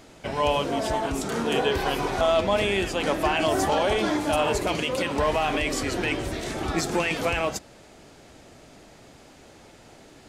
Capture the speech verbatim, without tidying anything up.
Raw would be something completely different. Uh, money is like a vinyl toy. Uh, this company, Kid Robot, makes these big, these blank vinyl toys.